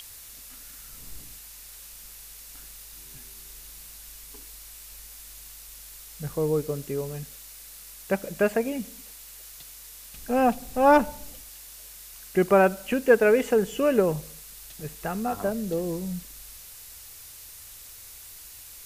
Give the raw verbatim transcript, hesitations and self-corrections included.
Mejor voy contigo, men. ¿Estás, ¿Estás aquí? ¡Ah! ¡Ah! Que el parachute atraviesa el suelo. Me están matando.